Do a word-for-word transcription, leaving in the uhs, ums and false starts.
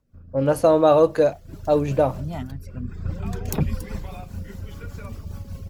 On a ça au Maroc, à Oujda. Bien, hein, c'est comme...